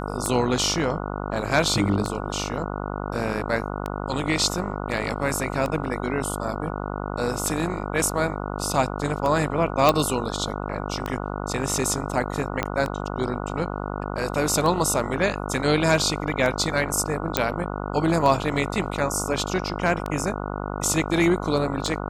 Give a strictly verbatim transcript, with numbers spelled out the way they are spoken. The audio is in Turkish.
zorlaşıyor. Yani her şekilde zorlaşıyor. Ee, ben onu geçtim. Yani yapay zekada bile görüyorsun abi. Ee, senin resmen saatlerini falan yapıyorlar. Daha da zorlaşacak yani. Çünkü senin sesini taklit etmekten tut görüntünü. Ee, tabii sen olmasan bile seni öyle her şekilde gerçeğin aynısıyla yapınca abi o bile mahremiyeti imkansızlaştırıyor. Çünkü herkesi istedikleri gibi kullanabilecek